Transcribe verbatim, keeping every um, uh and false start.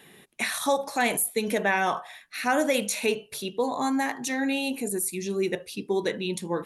help clients think about how do they take people on that journey, 'cause it's usually the people that need to work